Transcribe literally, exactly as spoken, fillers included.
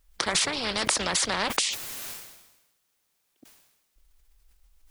Pressure units must match.